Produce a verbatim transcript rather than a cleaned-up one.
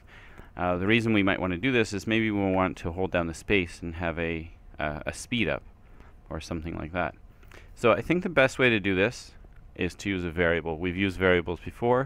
Uh, the reason we might want to do this is maybe we'll want to hold down the space and have a, uh, a speed up or something like that. So I think the best way to do this is to use a variable. We've used variables before.